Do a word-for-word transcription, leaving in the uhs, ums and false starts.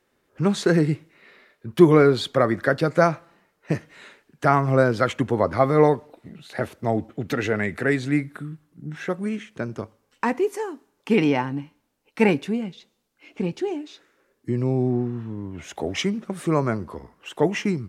Nosej, tuhle spravit kaťata, tamhle zaštupovat havelok, zheftnout utržený krejzlík, však víš, tento. A ty co, Kiliáne? Krejčuješ? Krejčuješ? No, zkouším to, Filomenko, zkouším.